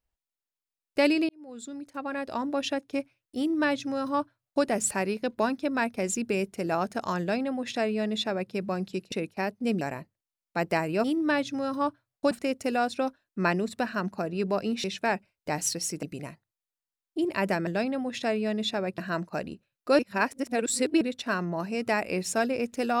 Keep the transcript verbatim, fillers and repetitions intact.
دلیل این موضوع می‌تواند آن باشد که این مجموعه‌ها خود از طریق بانک مرکزی به اطلاعات آنلاین مشتریان شبکه بانکی شرکت نمی‌دارند و دریافت این مجموعه‌ها خود اطلاعات را منوط به همکاری با این کشور دسترسی بینند. این عدم آنلاین مشتریان شبکه همکاری گاهی خط تروس بیر چند ماهه در ارسال اطلاعات